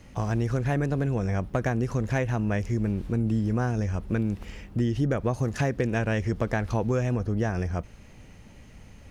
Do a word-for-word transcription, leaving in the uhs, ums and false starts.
อ๋ออันนี้คนไข้ไม่ต้องเป็นห่วงเลยครับประกันที่คนไข้ทำไว้คือมันมันดีมากเลยครับมันดีที่แบบว่าคนไข้เป็นอะไรคือประกัน cover ให้หมดทุกอย่างเลยครับ